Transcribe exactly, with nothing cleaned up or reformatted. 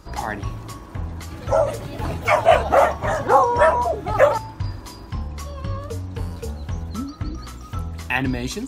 Party. Animations.